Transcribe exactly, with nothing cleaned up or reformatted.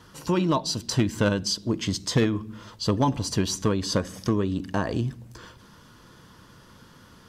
Three lots of two thirds, which is two. So one plus two is three, so three A.